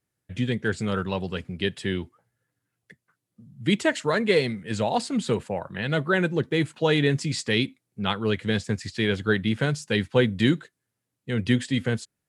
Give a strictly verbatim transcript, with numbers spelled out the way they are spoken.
I do think there's another level they can get to. V TEC's run game is awesome so far, man. Now, granted, look, they've played N C State. Not really convinced N C State has a great defense. They've played Duke. You know, Duke's defense